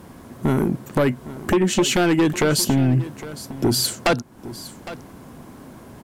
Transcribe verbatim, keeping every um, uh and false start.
Uh, like, Peter's just trying to get dressed in this... Uh,